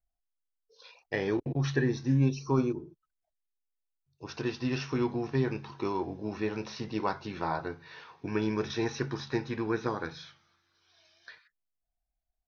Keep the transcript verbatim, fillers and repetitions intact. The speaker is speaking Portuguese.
É, os três dias foi, os três dias foi o governo, porque o, o governo decidiu ativar uma emergência por setenta e duas horas.